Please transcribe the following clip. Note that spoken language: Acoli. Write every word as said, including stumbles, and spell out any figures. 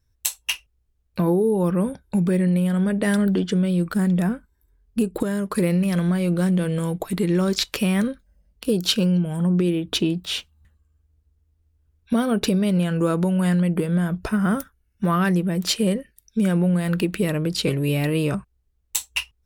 Awuro obedo nino ma dano ducu me Uganda gikwero kwede nino ma Uganda onongo kwede loc ken ki cing munu bedo i tic. Man otimme i nino dwe abongwen me dwe me apar mwaka alip acel mia abongwen ki pyera abicel wiye aryo.